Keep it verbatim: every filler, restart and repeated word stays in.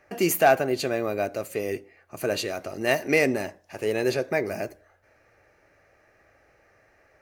Tisztát tanítsa meg magát a férj a feleség által. Ne? Miért ne? Hát egy rendeset meg lehet.